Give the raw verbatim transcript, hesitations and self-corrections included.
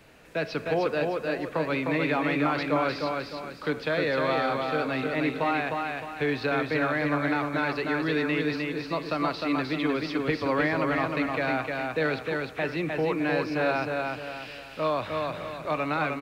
That support, that, support that, that you probably, probably need. I mean, most guys, guys could tell you, uh, certainly, certainly any player who's, uh, who's been around long enough knows that you really need, really need it's not so much the individual, it's the people around them, and I think uh, they're as, as important as, uh, oh, I don't know,